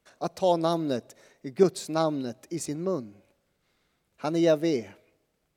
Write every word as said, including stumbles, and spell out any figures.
Att ta namnet, Guds namnet i sin mun. Han är Javé.